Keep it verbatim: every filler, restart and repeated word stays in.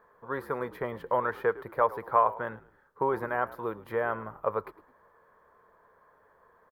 recently changed ownership to Kelsey Kaufman, who is an absolute gem of a